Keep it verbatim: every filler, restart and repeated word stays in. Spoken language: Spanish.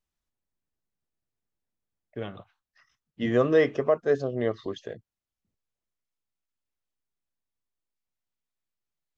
Claro. ¿Y de dónde, qué parte de Estados Unidos fuiste?